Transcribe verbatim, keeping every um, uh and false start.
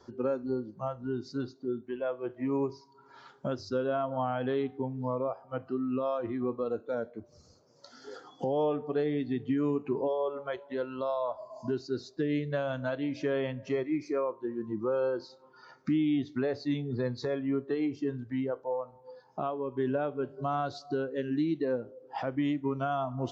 brothers, mothers, sisters, beloved youth, Assalamu alaikum wa rahmatullahi wa barakatuh. All praise is due to Almighty Allah, the sustainer, nourisher and cherisher of the universe. Peace, blessings and salutations be upon our beloved master and leader, Habibuna Mustafa